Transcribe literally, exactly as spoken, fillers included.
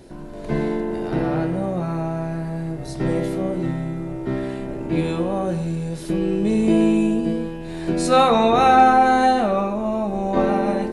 I know I was made for you, and you are here for me. So I